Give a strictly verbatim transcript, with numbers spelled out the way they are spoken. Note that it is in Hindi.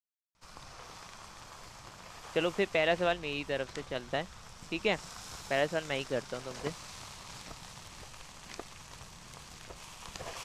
चलो फिर पहला सवाल मेरी तरफ से चलता है, ठीक है। पहला सवाल मैं ही करता हूँ तुमसे।